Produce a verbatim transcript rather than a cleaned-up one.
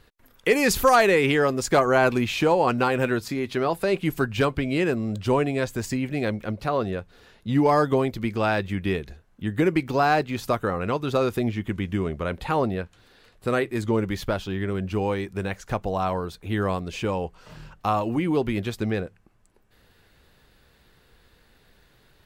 It is Friday here on the Scott Radley Show on nine hundred C H M L. Thank you for jumping in and joining us this evening. I'm, I'm telling you, you are going to be glad you did. You're going to be glad you stuck around. I know there's other things you could be doing, but I'm telling you, tonight is going to be special. You're going to enjoy the next couple hours here on the show. Uh, we will be in just a minute